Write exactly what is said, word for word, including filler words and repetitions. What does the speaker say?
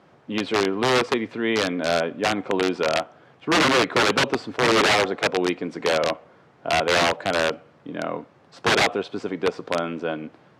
user Lewis eighty-three and uh, Jan Kaluza. It's really, really cool. They built this in forty-eight hours a couple weekends ago. Uh, they all kind of, you know, split out their specific disciplines and